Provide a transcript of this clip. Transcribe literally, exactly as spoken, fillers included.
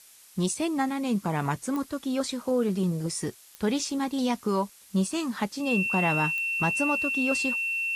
にせんななねんから松本清ホールディングス取締役を、にせんはちねんからは松本清